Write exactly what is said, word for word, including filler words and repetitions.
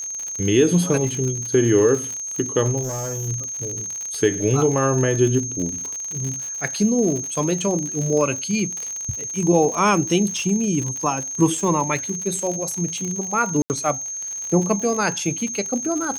Mesmo sendo um Aí, time do interior, ficamos lá em em segundo a- maior média de público. uhum. Aqui no, somente onde eu moro aqui, é igual, ah, não tem time, vou falar, profissional, mas aqui o pessoal gosta muito de time amador, sabe? Tem um campeonatinho aqui que é campeonato